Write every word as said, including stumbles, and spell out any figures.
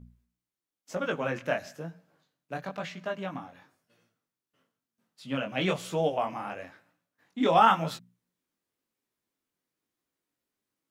Sapete qual è il test? La capacità di amare. Signore, ma io so amare. Io amo.